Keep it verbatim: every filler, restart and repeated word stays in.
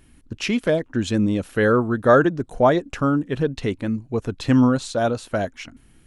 The chief actors in the affair regarded the quiet turn it had taken with a timorous satisfaction.